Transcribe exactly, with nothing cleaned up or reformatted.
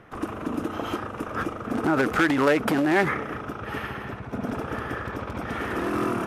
Another pretty lake in there.